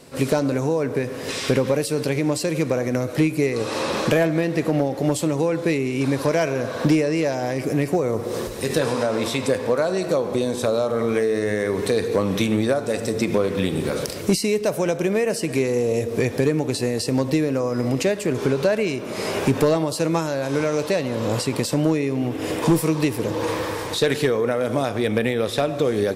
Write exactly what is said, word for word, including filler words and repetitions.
explicando los golpes, pero para eso lo trajimos a Sergio, para que nos explique realmente cómo, cómo son los golpes y, y mejorar día a día en el juego. ¿Esta es una visita esporádica o piensa darle ustedes continuidad a este tipo de clínicas? Y sí, esta fue la primera, así que esperemos que se, se motiven los, los muchachos, los pelotaris, y, y podamos hacer más a lo largo de este año, así que son muy, muy fructíferos. Sergio, una vez más, bienvenido a Salto. Y